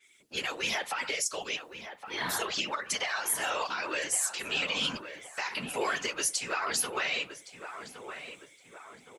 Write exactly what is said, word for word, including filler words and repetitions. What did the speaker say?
you know, we had five day school week. We had five yeah. So he worked it out. So I was commuting back and forth. It was two hours away. It was two hours away. It was two hours away.